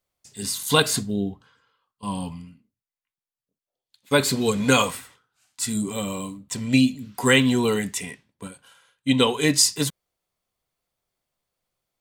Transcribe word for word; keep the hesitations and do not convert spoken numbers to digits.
is flexible, um, flexible enough to uh, to meet granular intent. But you know, it's it's